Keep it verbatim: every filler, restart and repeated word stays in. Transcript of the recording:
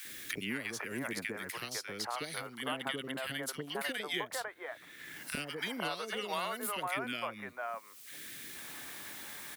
And you guys, everybody's getting their passwords. I haven't been able to get a mechanic to look at it yet. Uh, but meanwhile, I did my own fucking, um...